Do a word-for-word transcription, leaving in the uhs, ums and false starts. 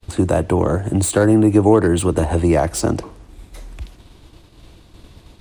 to that door and starting to give orders with a heavy accent.